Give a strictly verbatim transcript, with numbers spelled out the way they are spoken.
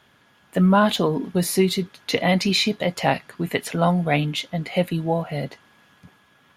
The Martel was suited to anti-ship attack with its long range and heavy warhead.